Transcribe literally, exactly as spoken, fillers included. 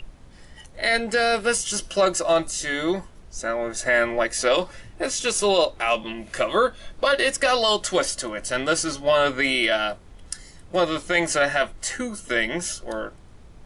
And uh, this just plugs onto Soundwave's hand like so. It's just a little album cover, but it's got a little twist to it, and this is one of the uh, one of the things that have two things, or